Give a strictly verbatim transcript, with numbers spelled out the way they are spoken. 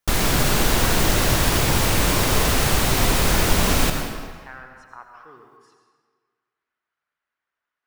Parents are prudes.